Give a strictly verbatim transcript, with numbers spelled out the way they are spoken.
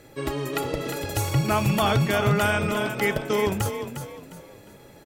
ನಮ್ಮ ಕರುಳನ್ನು ಕಿತ್ತು